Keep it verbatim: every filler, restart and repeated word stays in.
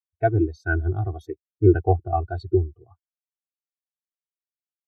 Kävellessään hän arvasi, miltä kohta alkaisi tuntua.